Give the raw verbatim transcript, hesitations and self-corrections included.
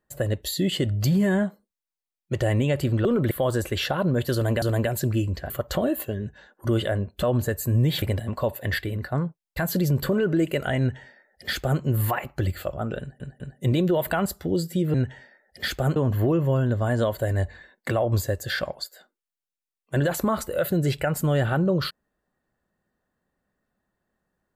deine Psyche dir mit deinen negativen Glaubenssätzen vorsätzlich schaden möchte, sondern, sondern ganz im Gegenteil. Verteufeln, wodurch ein Glaubenssätzen nicht in deinem Kopf entstehen kann, kannst du diesen Tunnelblick in einen entspannten Weitblick verwandeln, indem du auf ganz positive, entspannte und wohlwollende Weise auf deine Glaubenssätze schaust. Wenn du das machst, eröffnen sich ganz neue Handlungen.